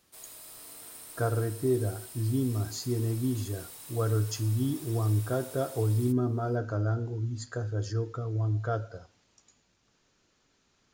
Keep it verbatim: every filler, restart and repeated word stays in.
Carretera Lima-Cieneguilla-Huarochirí-Huancata o Lima-Mala Calango-Viscas-Ayoca-Huancata.